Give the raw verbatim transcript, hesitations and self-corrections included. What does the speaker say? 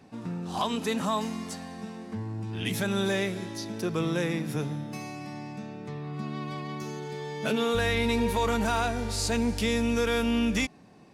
Hand in hand, lief en leed te beleven. Een lening voor een huis en kinderen die